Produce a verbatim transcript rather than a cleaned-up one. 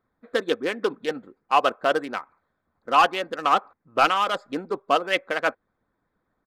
தெரிய வேண்டும் என்று அவர் கருதினார். ராஜேந்திரநாத் பனாரஸ் இந்து பல்கலைக்கழக